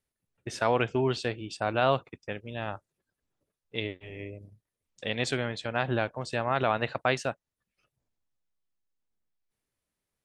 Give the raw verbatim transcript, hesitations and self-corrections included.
de sabores dulces y salados que termina eh, en eso que mencionás, la, ¿cómo se llama? La bandeja paisa.